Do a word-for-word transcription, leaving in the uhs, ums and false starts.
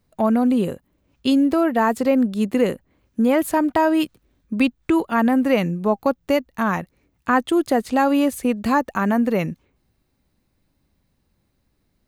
ᱚᱱᱚᱞᱤᱭᱟᱹ ᱤᱱᱫᱚᱨ ᱨᱟᱡᱽ ᱨᱮᱱ ᱜᱤᱫᱽᱨᱟᱹ ᱧᱮᱞᱥᱟᱢᱴᱟᱣᱤᱡ ᱵᱤᱴᱴᱩ ᱟᱱᱚᱱᱫᱚ ᱨᱮᱱ ᱵᱚᱠᱚᱛᱛᱮᱫ ᱟᱨ ᱟᱪᱩ ᱪᱟᱪᱞᱟᱣᱤᱭᱟᱹ ᱥᱤᱫᱫᱟᱨᱛᱷᱚ ᱟᱱᱚᱱᱫᱚ ᱨᱮᱱ